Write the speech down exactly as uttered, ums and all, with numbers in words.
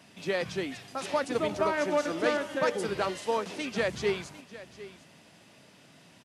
D J Cheese. That's quite enough introductions from me. Back to the dance floor, D J Cheese.